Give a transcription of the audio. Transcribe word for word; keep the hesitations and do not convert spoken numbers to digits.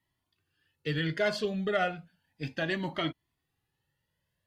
En el caso umbral estaremos calculando